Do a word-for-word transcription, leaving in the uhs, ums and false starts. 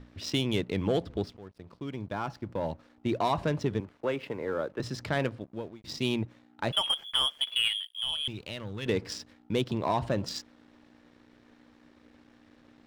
seeing it in multiple sports, including basketball, the offensive inflation era. This is kind of what we've seen. I think the analytics making offense